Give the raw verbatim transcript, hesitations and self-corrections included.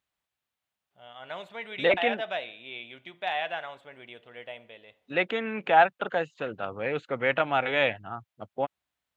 Announcement video लेकिन आया था भाई, ये यूट्यूब पे आया था अनाउंसमेंट वीडियो थोड़े टाइम पहले। लेकिन कैरेक्टर कैसे चलता है भाई, उसका बेटा मर गया है ना, अब कौन